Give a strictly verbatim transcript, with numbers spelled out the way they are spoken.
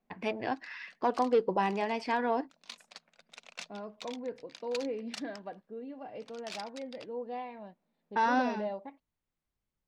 bản thân nữa. Còn công việc của bạn dạo này sao rồi? Ờ, công việc của tôi thì vẫn cứ như vậy, tôi là giáo viên dạy yoga mà, thì cứ đều À, đều khách.